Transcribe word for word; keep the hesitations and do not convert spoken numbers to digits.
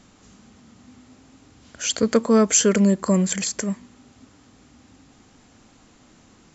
что такое обширные консульство